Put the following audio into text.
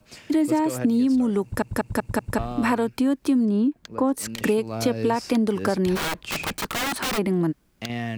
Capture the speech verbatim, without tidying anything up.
नैरोजा स्नि मुलुग काप काप काप काप काप भारतीय टीमनि कच ग्रेग चेपला टेन्डुलकारनि खाथिखौ सावरायदोंमोन।